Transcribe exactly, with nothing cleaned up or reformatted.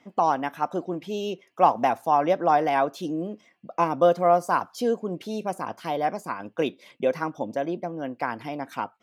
ขั้นตอนนะครับคือคุณพี่กรอกแบบฟอร์มเรียบร้อยแล้วทิ้งเบอร์โทรศัพท์ชื่อคุณพี่ภาษาไทยและภาษาอังกฤษเดี๋ยวทางผมจะรีบดำเนินการให้นะครับ